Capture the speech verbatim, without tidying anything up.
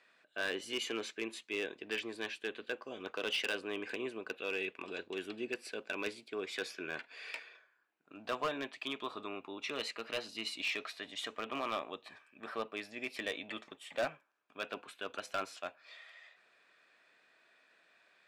А здесь у нас, в принципе, я даже не знаю, что это такое, но, короче, разные механизмы, которые помогают поезду двигаться, тормозить его и все остальное. Довольно-таки неплохо, думаю, получилось. Как раз здесь еще, кстати, все продумано. Вот выхлопы из двигателя идут вот сюда, в это пустое пространство.